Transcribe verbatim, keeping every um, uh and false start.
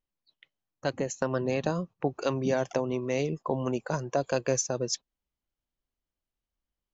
D'aquesta manera, puc enviar-te un email comunicant-te que aquesta vesprada...